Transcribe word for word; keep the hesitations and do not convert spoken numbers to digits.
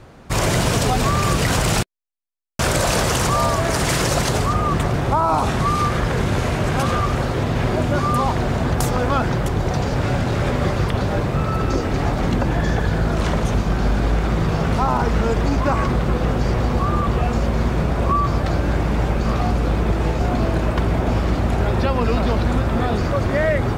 Facciamo l'ultimo.